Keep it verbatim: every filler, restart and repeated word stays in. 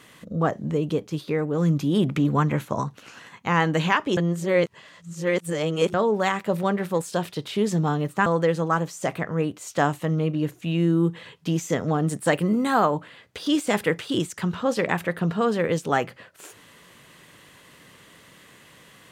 what they get to hear will indeed be wonderful. And the happy ones are, are saying it's no lack of wonderful stuff to choose among. It's not, oh, there's a lot of second-rate stuff and maybe a few decent ones. It's like, no, piece after piece, composer after composer is like